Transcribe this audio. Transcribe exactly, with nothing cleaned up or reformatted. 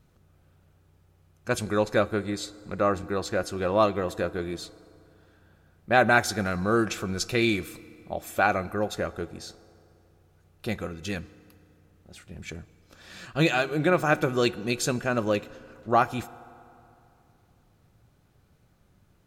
Got some Girl Scout cookies. My daughter's some Girl Scouts, so we got a lot of Girl Scout cookies. Mad Max is going to emerge from this cave all fat on Girl Scout cookies. Can't go to the gym. That's for damn sure. I mean, I'm going to have to like make some kind of like Rocky